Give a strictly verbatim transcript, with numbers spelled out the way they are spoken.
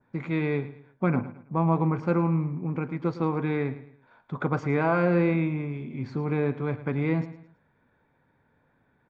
Así que, bueno, vamos a conversar un, un ratito sobre tus capacidades y, y sobre tu experiencia.